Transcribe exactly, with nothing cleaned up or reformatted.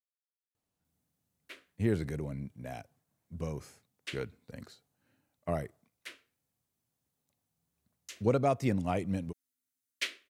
Here's a good one, Nat. Both good, thanks. All right. What about the Enlightenment